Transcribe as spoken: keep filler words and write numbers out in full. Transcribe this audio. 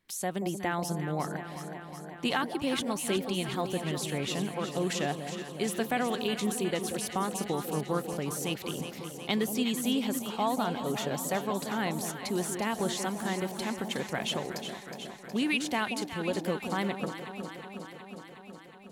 seventy thousand more. The Occupational Safety and Health Administration, or OSHA, is the federal agency that's responsible for workplace safety, and the C D C has called on OSHA several times to establish some kind of temperature threshold. We reached out to Politico Climate